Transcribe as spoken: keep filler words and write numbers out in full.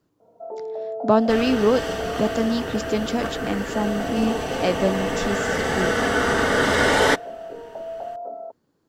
Boundary Road, Bethany Christian Church and Seventh-day Adventist School.